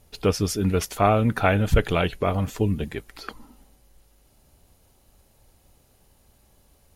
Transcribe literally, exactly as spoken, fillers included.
dass es in Westfalen keine vergleichbaren Funde gibt.